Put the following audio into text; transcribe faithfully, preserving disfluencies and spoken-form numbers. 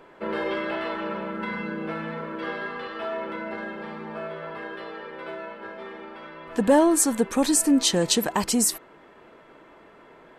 The bells of the Protestant Church of Attisfield.